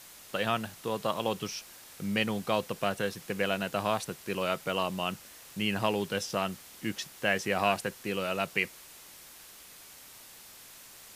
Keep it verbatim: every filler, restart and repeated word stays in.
mutta ihan tuolta aloitusmenun kautta pääsee sitten vielä näitä haastetiloja pelaamaan niin halutessaan yksittäisiä haastetiloja läpi.